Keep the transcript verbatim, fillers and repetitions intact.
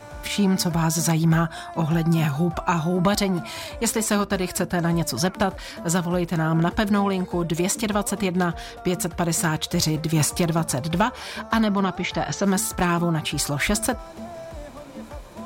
vším, co vás zajímá ohledně hub a houbaření. Jestli se ho tedy chcete na něco zeptat, zavolejte nám na pevnou linku dvě dva jedna pět pět čtyři dvě dva dva anebo napište es em es zprávu na číslo šest set